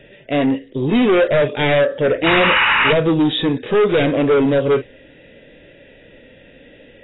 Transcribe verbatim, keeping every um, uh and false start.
and leader of our Quran Revolution program under Al-Maghrib